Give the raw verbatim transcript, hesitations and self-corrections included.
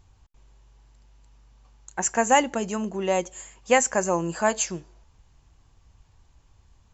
а сказали пойдем гулять я сказал не хочу